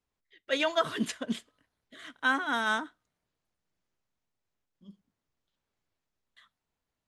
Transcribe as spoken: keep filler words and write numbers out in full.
ไปยุ่งกับคนจนอ่าฮะ